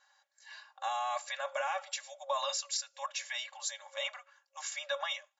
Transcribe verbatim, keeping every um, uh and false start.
A FenaBrave divulga o balanço do setor de veículos em novembro, no fim da manhã.